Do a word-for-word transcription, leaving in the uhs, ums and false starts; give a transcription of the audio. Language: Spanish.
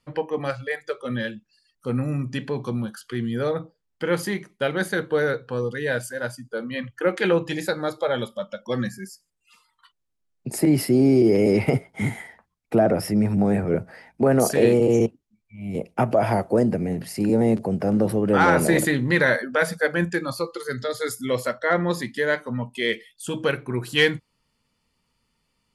un poco más lento con el, con un tipo como exprimidor, pero sí, tal vez se puede, podría hacer así también. Creo que lo utilizan más para los patacones ese. Sí, sí, eh, claro, así mismo es, bro. Bueno, Sí. eh, eh, ah, pa- ajá, cuéntame, sígueme contando sobre lo Ah, de la sí, sí, grasa. mira, básicamente nosotros entonces lo sacamos y queda como que súper crujiente